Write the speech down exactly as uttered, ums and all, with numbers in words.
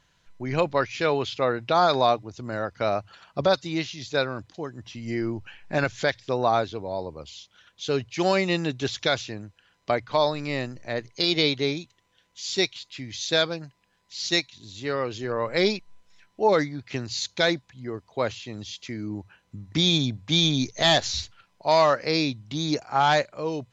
We hope our show will start a dialogue with America about the issues that are important to you and affect the lives of all of us. So join in the discussion by calling in at eight eight eight, six two seven, six zero zero eight, or you can Skype your questions to B B S R A D I O